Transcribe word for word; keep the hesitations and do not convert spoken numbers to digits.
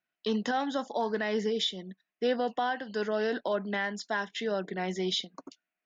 In terms of organisation, they were part of the Royal Ordnance Factory Organisation.